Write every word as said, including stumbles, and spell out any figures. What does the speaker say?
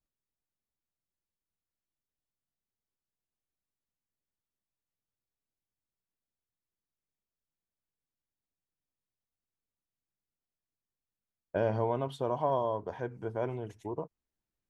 آه، هو انا بصراحه بحب فعلا الكوره.